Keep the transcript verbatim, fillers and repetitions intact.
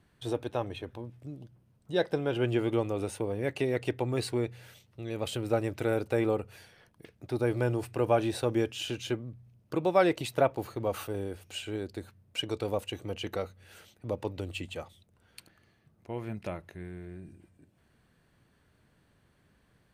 że zapytamy się, jak ten mecz będzie wyglądał ze Słowenią, jakie, jakie pomysły waszym zdaniem trener Taylor tutaj w menu wprowadzi sobie, czy, czy próbowali jakichś trapów chyba w, w przy tych przygotowawczych meczykach, chyba pod Doncicia? Powiem tak,